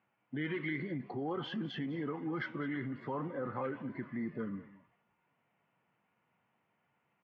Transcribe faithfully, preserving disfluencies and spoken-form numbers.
Lediglich im Chor sind sie in ihrer ursprünglichen Form erhalten geblieben.